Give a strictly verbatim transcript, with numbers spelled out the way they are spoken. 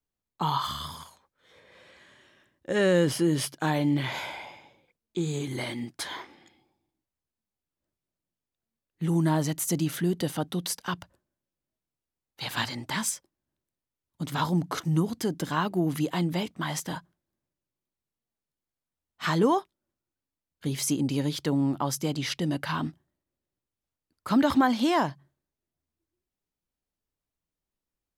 Ach, es ist ein Elend. Luna setzte die Flöte verdutzt ab. Wer war denn das? Und warum knurrte Drago wie ein Weltmeister? »Hallo?« rief sie in die Richtung, aus der die Stimme kam. »Komm doch mal her!«